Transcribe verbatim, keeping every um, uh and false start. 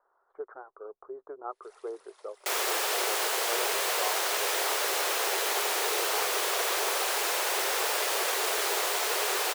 Mister Tramper, please do not persuade yourself.